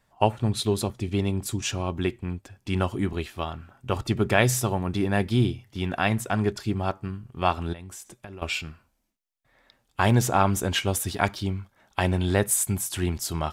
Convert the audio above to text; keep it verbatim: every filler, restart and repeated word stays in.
hoffnungslos auf die wenigen Zuschauer blickend, die noch übrig waren. Doch die Begeisterung und die Energie, die ihn einst angetrieben hatten, waren längst erloschen. Eines Abends entschloss sich Akim, einen letzten Stream zu machen.